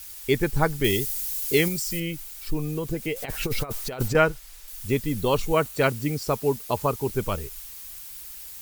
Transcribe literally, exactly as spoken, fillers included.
এতে থাকবে এমসি শূন্য থেকে একশো সাত চার্জার, যেটি দশ ওয়াট চার্জিং সাপোর্ট অফার করতে পারে।